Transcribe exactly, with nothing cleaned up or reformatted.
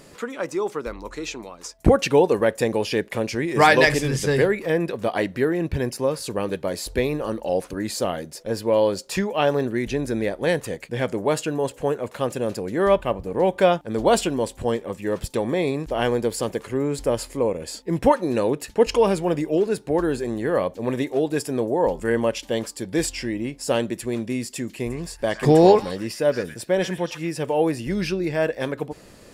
Pretty ideal for them location-wise. Portugal, the rectangle-shaped country, is right located next to the at the very end of the Iberian Peninsula, surrounded by Spain on all three sides, as well as two island regions in the Atlantic. They have the westernmost point of continental Europe, Cabo de Roca, and the westernmost point of Europe's domain, the island of Santa Cruz das Flores. Important note, Portugal has one of the oldest borders in Europe and one of the oldest in the world, very much thanks to this treaty signed between these two kings back in cool. twelve ninety-seven. The Spanish and Portuguese have always usually had amicable...